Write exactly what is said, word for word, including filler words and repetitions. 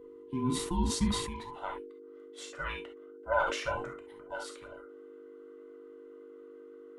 He was full six feet in height, straight, broad-shouldered, and muscular.